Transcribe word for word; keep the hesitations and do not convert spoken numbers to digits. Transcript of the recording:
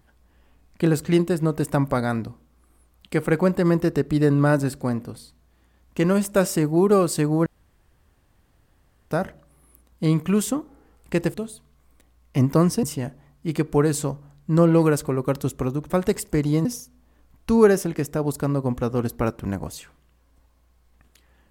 que los clientes no te están pagando, que frecuentemente te piden más descuentos, que no estás seguro o segura de estar, e incluso que te entonces y que por eso no logras colocar tus productos, falta experiencia, tú eres el que está buscando compradores para tu negocio.